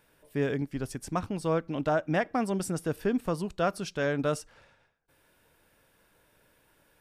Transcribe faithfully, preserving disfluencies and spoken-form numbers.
wir irgendwie das jetzt machen sollten. Und da merkt man so ein bisschen, dass der Film versucht darzustellen, dass